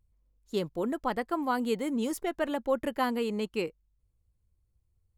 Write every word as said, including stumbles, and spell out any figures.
என் பொண்ணு பதக்கம் வாங்கியது நியூஸ் பேப்பர்ல போட்ருக்காங்க இன்னைக்கு.